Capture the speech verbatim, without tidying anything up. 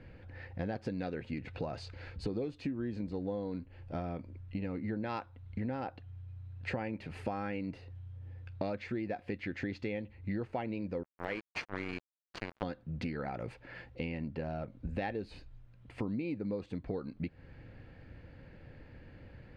And that's another huge plus. So those two reasons alone, uh, you know, you're not you're not trying to find a tree that fits your tree stand. You're finding the right tree to hunt deer out of, and uh, that is, for me, the most important.